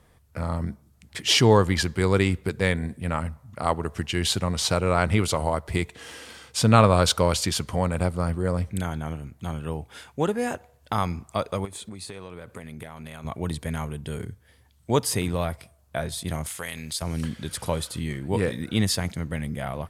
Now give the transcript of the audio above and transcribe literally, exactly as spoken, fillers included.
um, sure of his ability, but then, you know, able to produce it on a Saturday, and he was a high pick. So none of those guys disappointed, have they, really? No, none of them, none at all. What about, um, I, I, we see a lot about Brendan Gale now and like what he's been able to do. What's he like as, you know, a friend, someone that's close to you? What, yeah. Inner sanctum of Brendan Gale, like